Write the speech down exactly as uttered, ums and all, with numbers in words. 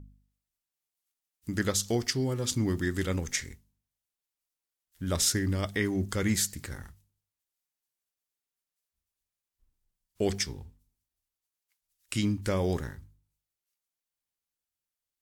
De las ocho a las nueve de la noche. La cena eucarística. ocho. Quinta hora.